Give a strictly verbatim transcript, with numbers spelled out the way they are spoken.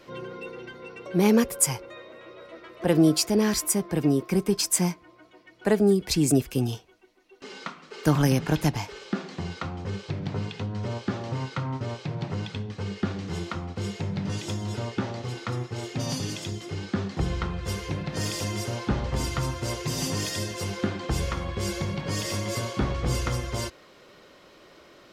Mé matce. První čtenářce, první kritičce, první příznivkyni. Tohle je pro tebe.